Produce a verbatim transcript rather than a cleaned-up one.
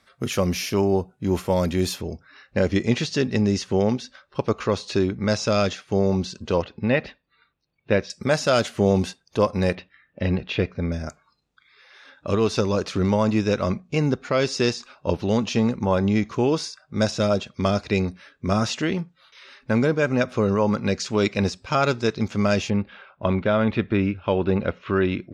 which I'm sure you'll find useful. Now, if you're interested in these forms, pop across to massage forms dot net. That's massage forms dot net and check them out. I'd also like to remind you that I'm in the process of launching my new course, Massage Marketing Mastery. Now, I'm going to be opening up for enrollment next week, and as part of that information, I'm going to be holding a free